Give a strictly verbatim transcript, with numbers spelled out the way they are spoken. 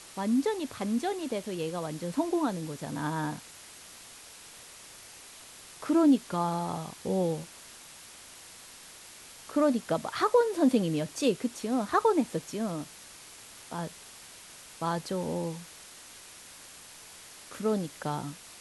완전히 반전이 돼서 얘가 완전 성공하는 거잖아. 그러니까 어 그러니까 뭐 학원 선생님이었지, 그치? 어, 학원 했었지. 어. 마, 맞아. 그러니까